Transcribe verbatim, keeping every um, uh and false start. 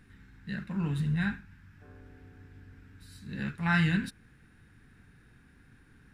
ya perlu, sehingga klien